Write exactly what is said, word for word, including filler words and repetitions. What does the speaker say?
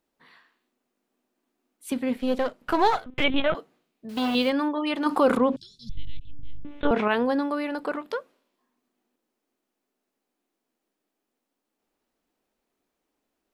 Si prefiero, ¿cómo? Prefiero vivir en un gobierno corrupto o rango en un gobierno corrupto.